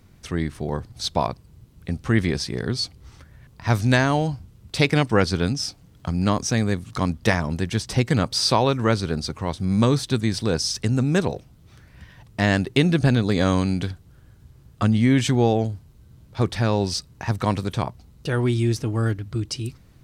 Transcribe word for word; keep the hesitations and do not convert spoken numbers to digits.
three, four spot in previous years, have now taken up residence. I'm not saying they've gone down. They've just taken up solid residence across most of these lists in the middle. And independently owned, unusual hotels have gone to the top. Dare we use the word boutique?